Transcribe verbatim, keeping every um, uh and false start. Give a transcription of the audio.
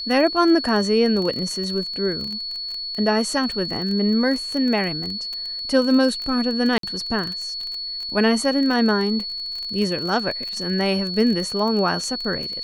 Thereupon the Kazi and the witnesses withdrew, and I sat with them in mirth and merriment, till the most part of the night was past, when I said in my mind, These are lovers, and they have been this long while separated.